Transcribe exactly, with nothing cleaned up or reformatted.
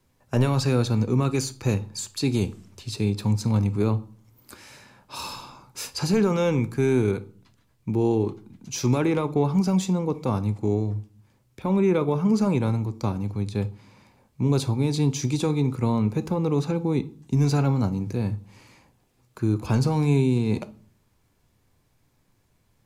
안녕하세요. 저는 음악의 숲의 숲지기 디제이 정승환이고요. 하, 사실 저는 그 뭐 주말이라고 항상 쉬는 것도 아니고 평일이라고 항상 일하는 것도 아니고 이제 뭔가 정해진 주기적인 그런 패턴으로 살고 있는 사람은 아닌데 그 관성이